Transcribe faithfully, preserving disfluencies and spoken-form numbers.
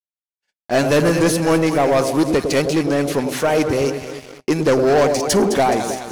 And then in this morning, I was with a gentleman from Friday in the ward, two guys.